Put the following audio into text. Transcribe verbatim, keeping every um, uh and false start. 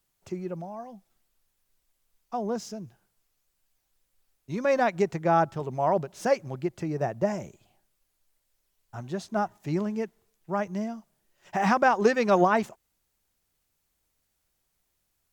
to you tomorrow? Oh, listen. You may not get to God till tomorrow, but Satan will get to you that day. I'm just not feeling it right now. How about living a life